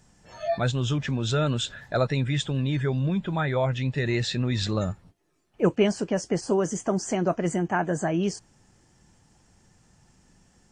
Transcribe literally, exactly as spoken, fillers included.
Mas nos últimos anos, ela tem visto um nível muito maior de interesse no Islã. Eu penso que as pessoas estão sendo apresentadas a isso